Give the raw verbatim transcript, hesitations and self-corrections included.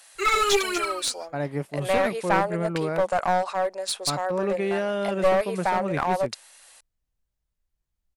reaching Jerusalem. And there he found in the people that all hardness was harbored in them, and there he found in all the